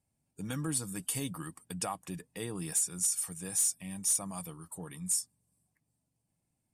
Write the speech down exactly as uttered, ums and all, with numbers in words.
The members of the K Group adopted aliases for this and some other recordings.